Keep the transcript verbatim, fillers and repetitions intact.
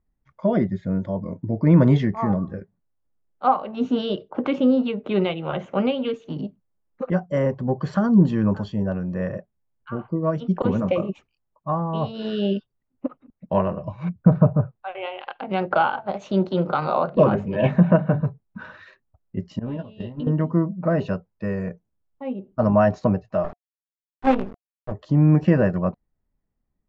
深いですよね、多分。僕今にじゅうきゅうなんで。あ、私、今年にじゅうきゅうになります。おねよし。いや、えっと、僕さんじゅうの年になるんで、僕が1一個個上なんかな。下です。あええ、あ、あらら。あらら、なんか、親近感が湧きそうですね。ますね。え、ちなみになんか電ええ、力会社って、はい、あの前勤めてたはい。勤務経済とか